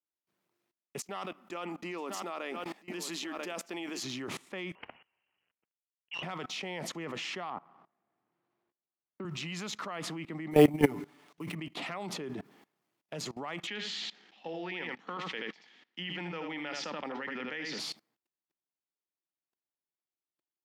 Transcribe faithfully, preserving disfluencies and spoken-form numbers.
It's not a done deal. It's not a, this is your destiny, this is your fate. We have a chance. We have a shot. Through Jesus Christ, we can be made new. We can be counted as righteous, holy, and perfect, even though we mess up on a regular basis.